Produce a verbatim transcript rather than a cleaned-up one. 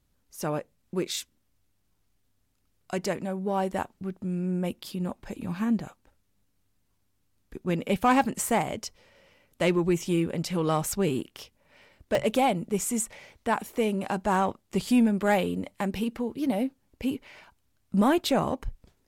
So I, which I don't know why that would make you not put your hand up. But when, if I haven't said they were with you until last week, but again, this is that thing about the human brain and people, you know, pe- my job